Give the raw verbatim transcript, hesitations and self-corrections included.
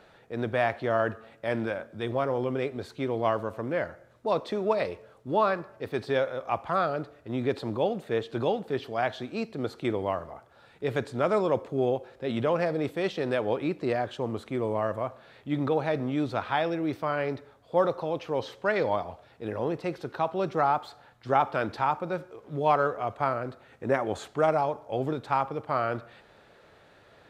in the backyard, and the, they want to eliminate mosquito larvae from there. Well, two-way. One, if it's a, a pond and you get some goldfish, the goldfish will actually eat the mosquito larvae. If it's another little pool that you don't have any fish in that will eat the actual mosquito larvae, you can go ahead and use a highly refined horticultural spray oil, and it only takes a couple of drops dropped on top of the water uh, pond, and that will spread out over the top of the pond.